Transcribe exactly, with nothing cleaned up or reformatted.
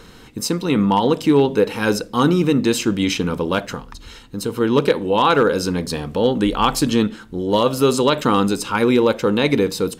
It's simply a molecule that has uneven distribution of electrons. And so if we look at water as an example, the oxygen loves those electrons. It's highly electronegative, so it's